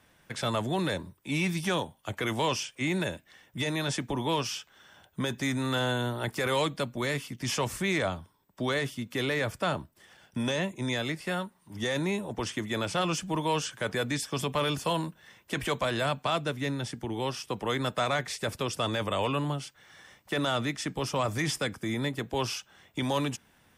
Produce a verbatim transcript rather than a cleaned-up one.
Θα ξαναβγούνε οι ίδιο ακριβώς είναι. Βγαίνει ένας υπουργός με την ε, ακεραιότητα που έχει, τη σοφία που έχει και λέει αυτά. Ναι, είναι η αλήθεια, βγαίνει όπως είχε βγει ένας άλλος υπουργός, κάτι αντίστοιχο στο παρελθόν και πιο παλιά. Πάντα βγαίνει ένας υπουργός το πρωί να ταράξει και αυτό στα νεύρα όλων μας και να δείξει πόσο αδίστακτοι είναι και πως η μόνη